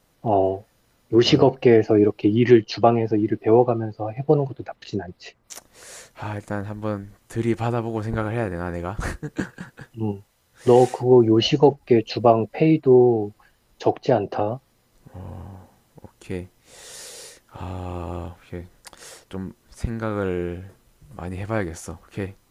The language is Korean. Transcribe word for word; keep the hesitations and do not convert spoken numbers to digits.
어, 요식업계에서 이렇게 일을, 주방에서 일을 배워가면서 해보는 것도 나쁘진 않지. 아, 일단 한번 들이받아보고 생각을 해야 되나, 내가? 음, 너 그거 요식업계 주방 페이도 적지 않다. 어, 오케이. 아, 오케이. 좀 생각을 많이 해봐야겠어. 오케이.